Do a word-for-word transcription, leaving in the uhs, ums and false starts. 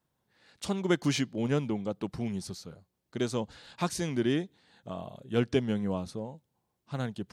천구백구십오 년도인가 또 부흥이 있었어요. 그래서 학생들이 열댓 명이 와서 하나님께